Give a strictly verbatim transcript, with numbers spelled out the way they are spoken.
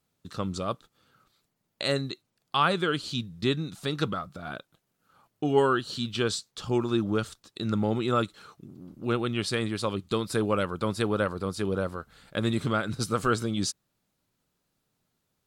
comes up, and either he didn't think about that, or he just totally whiffed in the moment. You know, like when, when you're saying to yourself, like, don't say whatever, don't say whatever, don't say whatever. And then you come out and this is the first thing you say.